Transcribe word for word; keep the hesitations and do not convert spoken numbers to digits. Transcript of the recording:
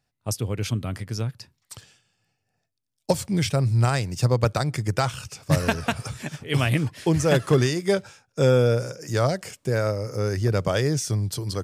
Hast du heute schon Danke gesagt? Offen gestanden, nein. Ich habe aber Danke gedacht, weil immerhin unser Kollege äh, Jörg, der äh, hier dabei ist und zu unserer